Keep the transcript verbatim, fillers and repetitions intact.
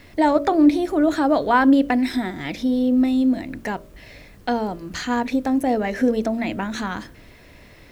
แล้วตรงที่คุณลูกค้าบอกว่ามีปัญหาที่ไม่เหมือนกับภาพที่ตั้งใจไว้คือมีตรงไหนบ้างคะ